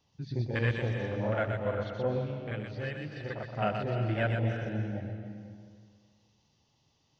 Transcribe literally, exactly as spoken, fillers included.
Si usted desea un hora que correspondi per les debits recaptats en via de procediment.